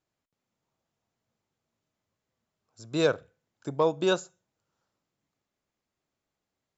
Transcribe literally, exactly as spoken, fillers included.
сбер ты балбес